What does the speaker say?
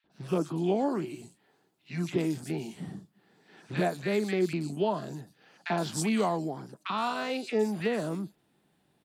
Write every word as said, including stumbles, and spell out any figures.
the glory you gave me, that they may be one as we are one. I in them